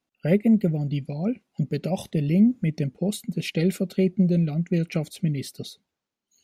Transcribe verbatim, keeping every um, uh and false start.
Reagan gewann die Wahl und bedachte Lyng mit dem Posten des stellvertretenden Landwirtschaftsministers.